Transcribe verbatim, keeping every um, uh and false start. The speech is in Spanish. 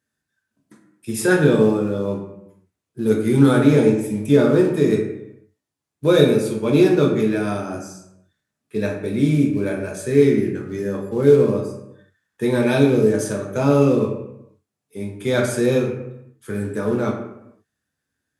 Quizás lo, lo, lo que uno haría instintivamente, bueno, suponiendo que las, que las películas, las series, los videojuegos tengan algo de acertado en qué hacer frente a una